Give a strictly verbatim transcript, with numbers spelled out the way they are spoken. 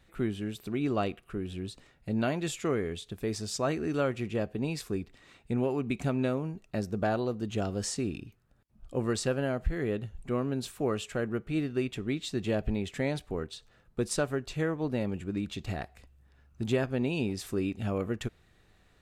cruisers, three light cruisers, and nine destroyers to face a slightly larger Japanese fleet in what would become known as the Battle of the Java Sea. Over a seven-hour period, Doorman's force tried repeatedly to reach the Japanese transports, but suffered terrible damage with each attack. The Japanese fleet, however, took